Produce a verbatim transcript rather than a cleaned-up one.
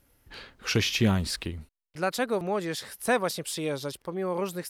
chrześcijańskiej. Dlaczego młodzież chce właśnie przyjeżdżać, pomimo różnych